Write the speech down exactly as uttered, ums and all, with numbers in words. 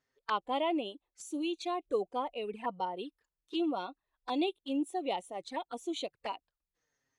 आकाराने सुईच्या टोकाएवढ्या बारीक किंवा अनेक इंच व्यासाच्या असू शकतात.